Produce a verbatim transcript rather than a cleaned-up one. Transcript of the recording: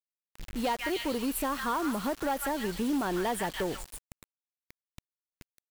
यात्रेपूर्वीचा हा महत्त्वाचा विधी मानला जातो।